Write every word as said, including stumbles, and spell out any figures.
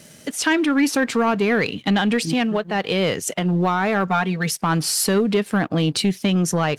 It's time to research raw dairy and understand mm-hmm. what that is and why our body responds so differently to things like